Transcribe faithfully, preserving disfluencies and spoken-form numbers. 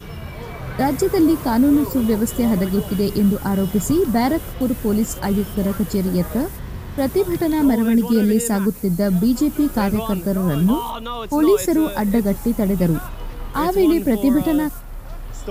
ರಾಜ್ಯದಲ್ಲಿ ಕಾನೂನು ಸುವ್ಯವಸ್ಥೆ ಹದಗೆಟ್ಟಿದೆ ಎಂದು ಆರೋಪಿಸಿ ಬ್ಯಾರಕ್ಪುರ್ ಪೊಲೀಸ್ ಆಯುಕ್ತರ ಕಚೇರಿಯತ್ತ ಪ್ರತಿಭಟನಾ ಮೆರವಣಿಗೆಯಲ್ಲಿ ಸಾಗುತ್ತಿದ್ದ ಬಿಜೆಪಿ ಕಾರ್ಯಕರ್ತರನ್ನು ಪೊಲೀಸರು ಅಡ್ಡಗಟ್ಟಿ ತಡೆದರು. ಆ ವೇಳೆ ಪ್ರತಿಭಟನಾ